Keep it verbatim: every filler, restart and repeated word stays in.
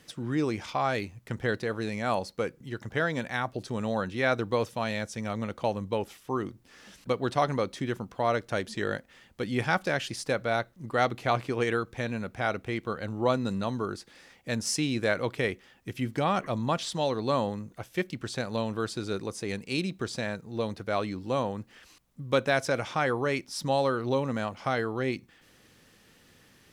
it's really high compared to everything else. But you're comparing an apple to an orange. Yeah, they're both financing. I'm going to call them both fruit. But we're talking about two different product types here. But you have to actually step back, grab a calculator, pen, and a pad of paper, and run the numbers and see that, okay, if you've got a much smaller loan, a fifty percent loan versus, a, let's say, an eighty percent loan-to-value loan, but that's at a higher rate, smaller loan amount, higher rate,